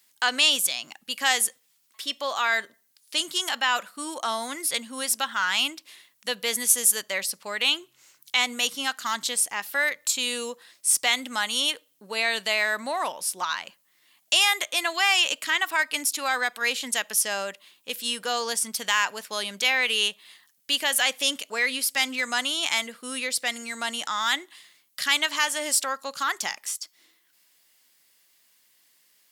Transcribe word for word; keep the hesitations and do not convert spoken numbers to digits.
amazing because people are thinking about who owns and who is behind the businesses that they're supporting and making a conscious effort to spend money where their morals lie. And in a way, it kind of harkens to our reparations episode, if you go listen to that with William Darity, because I think where you spend your money and who you're spending your money on kind of has a historical context.